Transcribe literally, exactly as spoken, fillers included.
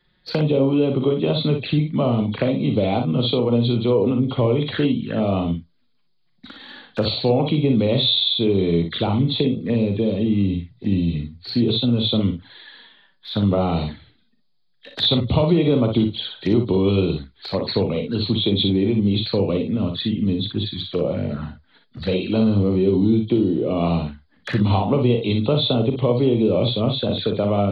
Så fandt jeg ud af, at begyndte jeg sådan at kigge mig omkring i verden, og så hvordan det var under den kolde krig, og der foregik en masse øh, klamme ting øh, der i, i firserne, som, som var... som påvirkede mig dybt. Det er jo både folk forurenet fuldstændig, det er det mest forurenende årti i menneskets historie. Valerne var ved at uddø, og København var ved at ændre sig, det påvirkede også os. Altså, der var